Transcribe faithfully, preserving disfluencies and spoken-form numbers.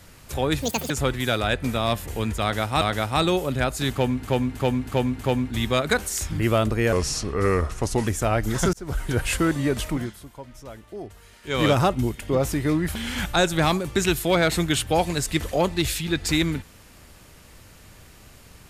Freue ich mich, dass ich es heute wieder leiten darf und sage, sage Hallo und herzlich willkommen, komm, komm, komm, komm, lieber Götz. Lieber Andreas, äh, was soll ich sagen? Es ist immer wieder schön, hier ins Studio zu kommen und zu sagen, oh, ja, lieber Hartmut, du hast dich irgendwie... Also wir haben ein bisschen vorher schon gesprochen, es gibt ordentlich viele Themen,